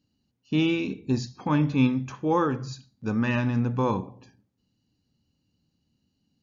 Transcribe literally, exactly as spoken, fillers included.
He is pointing towards the man in the boat.